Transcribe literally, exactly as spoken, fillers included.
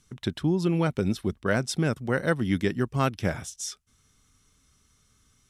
to Tools and Weapons with Brad Smith wherever you get your podcasts.